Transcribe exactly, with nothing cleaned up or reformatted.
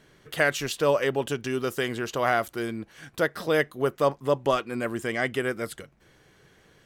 Catch, you're still able to do the things, you're still having to click with the, the button and everything. I get it, that's good.